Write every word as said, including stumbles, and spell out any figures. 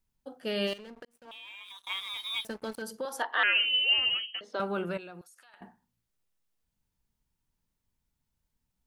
que él empezó con su esposa, ah, empezó a volverla a buscar.